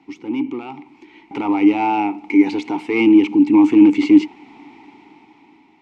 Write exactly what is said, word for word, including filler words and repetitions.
Sostenible, treballar que ja s'està fent i es continua fent en eficiència